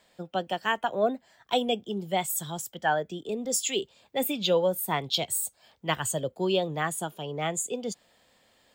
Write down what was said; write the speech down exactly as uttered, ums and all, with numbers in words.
Ng pagkakataon ay nag-invest sa hospitality industry na si Joel Sanchez, nakasalukuyang nasa finance industry.